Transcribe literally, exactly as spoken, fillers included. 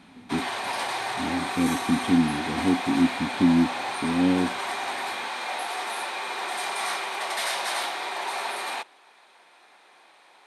that it continues. I hope that we continue for all